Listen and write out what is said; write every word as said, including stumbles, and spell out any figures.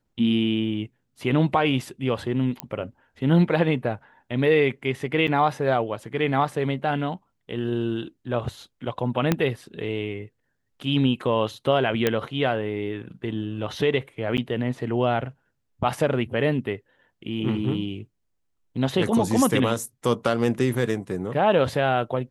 Y si en un país, digo, si en un, perdón, si en un planeta, en vez de que se creen a base de agua, se creen a base de metano, el, los, los componentes eh, químicos, toda la biología de, de los seres que habiten en ese lugar va a ser diferente. Ujú. Y, y no sé, ¿cómo, cómo tenés? Ecosistemas totalmente diferentes, ¿no? Claro, o sea,